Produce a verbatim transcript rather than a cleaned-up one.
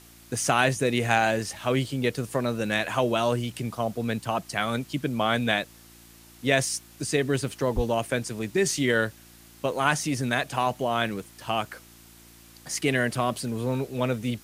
the size that he has, how he can get to the front of the net, how well he can complement top talent. Keep in mind that, yes, the Sabres have struggled offensively this year, but last season that top line with Tuch, Skinner, and Thompson was one of the